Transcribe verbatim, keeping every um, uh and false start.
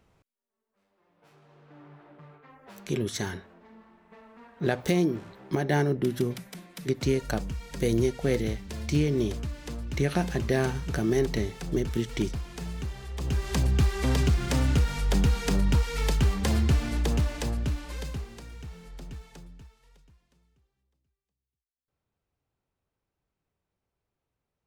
Kiluchan la peny madano dujo gitie ka penye kwede tie ni tira ada gamente me British.